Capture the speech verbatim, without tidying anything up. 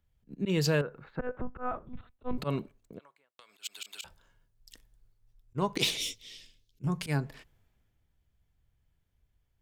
Niin se, se tota, on ton Nokian toimitus. Noki, Nokian